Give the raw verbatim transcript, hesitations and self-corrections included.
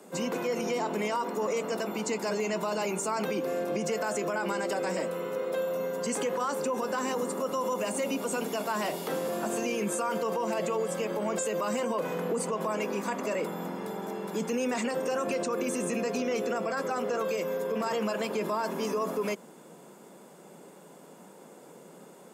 जीत के लिए अपने आप को एक कदम पीछे कर देने वाला इंसान भी विजेता से बड़ा माना जाता है। जिसके पास जो होता है उसको तो वो वैसे भी पसंद करता है। असली इंसान तो वो है जो उसके पहुंच से बाहर हो उसको पाने की हट करे। इतनी मेहनत करोगे, छोटी सी जिंदगी में इतना बड़ा काम करोगे, तुम्हारे मरने के बाद भी लोग तुम्हें